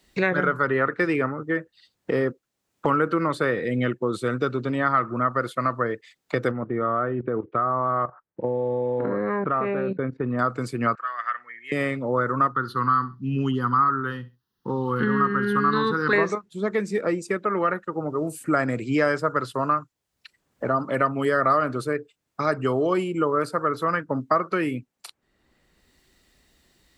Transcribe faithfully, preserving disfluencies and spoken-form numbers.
Me Claro. refería a que digamos que, eh, ponle tú, no sé, en el call center tú tenías alguna persona, pues, que te motivaba y te gustaba, o Ah, tra te okey. te enseñaba te enseñó a trabajar muy bien, o era una persona muy amable, o era una persona, Mm, no sé, no, de pues pronto, tú sabes que en cier hay ciertos lugares que como que, uf, la energía de esa persona era era muy agradable. Entonces, ah, yo voy y lo veo a esa persona y comparto y